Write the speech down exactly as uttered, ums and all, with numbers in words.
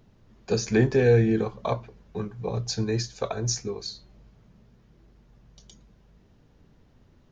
Das lehnte er jedoch ab und war zunächst vereinslos.